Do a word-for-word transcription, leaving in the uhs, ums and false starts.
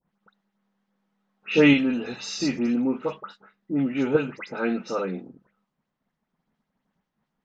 Kayl lḥebs, Sidi lmufeq, imǧuḥed deg tɛineṭṭrin.